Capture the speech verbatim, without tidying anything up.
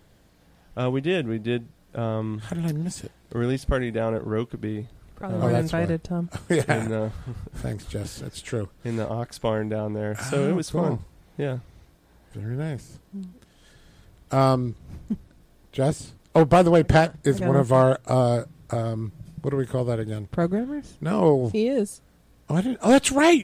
Uh, we did. We did. Um, How did I miss it? A release party down at Rokeby. Probably uh, weren't oh, invited, right. Tom. yeah. In, uh, Thanks, Jess. That's true. In the Ox Barn down there. So oh, it was cool. fun. Yeah. Very nice. Um, Jess? Oh, by the way, Pat is one of our, uh, um, what do we call that again? Programmers? No. He is. Oh, I didn't, oh that's right.